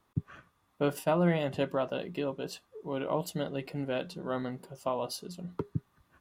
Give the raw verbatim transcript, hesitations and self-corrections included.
Both Valerie and her brother, Gilbert, would ultimately convert to Roman Catholicism.